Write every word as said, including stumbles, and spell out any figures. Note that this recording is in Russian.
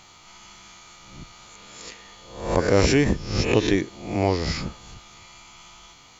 покажи что ты можешь